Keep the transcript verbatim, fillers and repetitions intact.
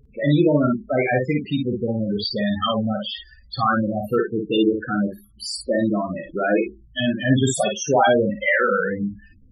And you don't, like, I think people don't understand how much time and effort that they would kind of spend on it, right? And and just like trial and error. And